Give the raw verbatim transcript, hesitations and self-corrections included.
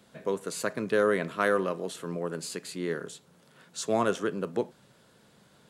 at both the secondary and higher levels for more than six years. Swan has written a book